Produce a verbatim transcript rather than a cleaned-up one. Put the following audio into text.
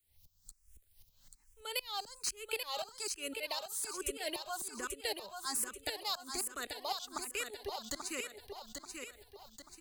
મને આનંદ છે કે આરોગ્ય કેન્દ્રના સૌથી અનુભવી ડોક્ટરો આ સપ્તાહના અંતે પરામર્શ માટે ઉપલબ્ધ છે.